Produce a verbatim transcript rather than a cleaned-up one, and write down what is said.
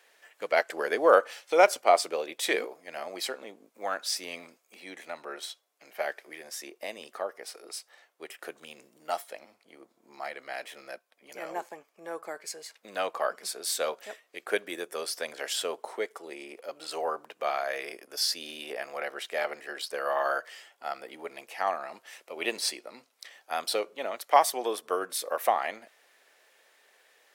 go back to where they were. So that's a possibility too. You know, we certainly weren't seeing huge numbers. In fact, we didn't see any carcasses, which could mean nothing. You might imagine that, you know... Yeah, nothing. No carcasses. No carcasses. So yep. It could be that those things are so quickly absorbed by the sea and whatever scavengers there are um, that you wouldn't encounter them, but we didn't see them. Um, so, you know, it's possible those birds are fine.